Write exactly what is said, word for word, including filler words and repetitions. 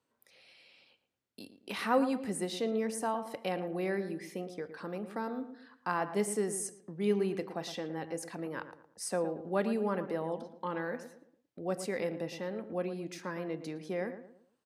How you position yourself and where you think you're coming from, uh, this is really the question that is coming up. So what do you want to build on Earth? What's your ambition? What are you trying to do here?